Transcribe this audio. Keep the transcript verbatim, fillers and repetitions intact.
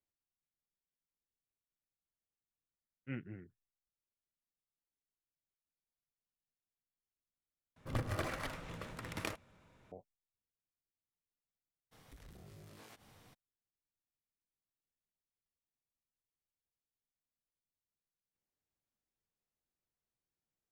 응, 응. 어,